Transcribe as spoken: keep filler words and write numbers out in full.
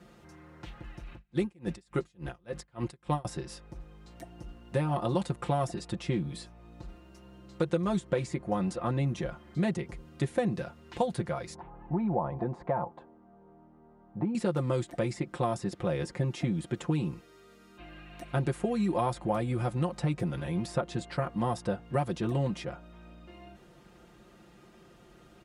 Link in the description. Now let's come to classes. There are a lot of classes to choose, but the most basic ones are Ninja, Medic, Defender, Poltergeist, Rewind and Scout. These are the most basic classes players can choose between. And before you ask why you have not taken the names such as Trap Master, Ravager Launcher,